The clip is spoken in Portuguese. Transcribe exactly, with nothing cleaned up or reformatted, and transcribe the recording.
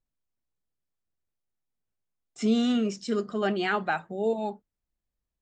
Sim, estilo colonial, barroco.